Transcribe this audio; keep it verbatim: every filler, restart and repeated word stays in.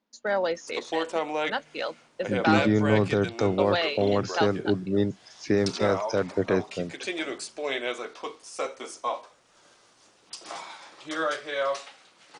railway station, four-time leg. Nutfield, is and about did you know that the word commercial would mean same now, as advertisement? I'll continue to explain as I put set this up. Here I have